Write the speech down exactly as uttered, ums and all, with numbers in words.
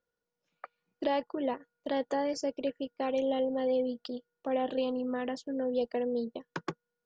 Drácula trata de sacrificar el alma de Vicky para reanimar a su novia Carmilla.